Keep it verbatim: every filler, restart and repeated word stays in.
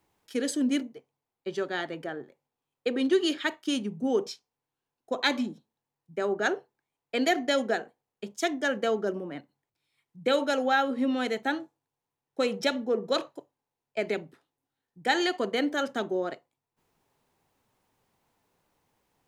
keresodirde e jogade galle eɓe jogi hakkeji gooti ko adi dewgal e nder dewgal e caggal dewgal mumen dewgal wawi himoyde tan koye jabgol gorko e debbo galle ko dental tagore